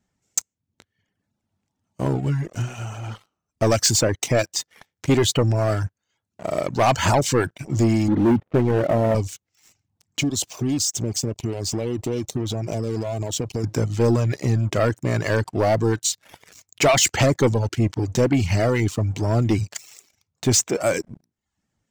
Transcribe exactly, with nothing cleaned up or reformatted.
Oh, where? Uh, Alexis Arquette, Peter Stormare, uh, Rob Halford, the lead singer of Judas Priest, makes an appearance. Larry Drake, who was on L A Law and also played the villain in Darkman. Eric Roberts, Josh Peck of all people, Debbie Harry from Blondie. Just uh,